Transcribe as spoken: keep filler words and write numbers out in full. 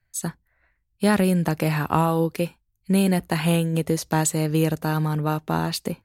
ja rintakehä auki niin, että hengitys pääsee virtaamaan vapaasti.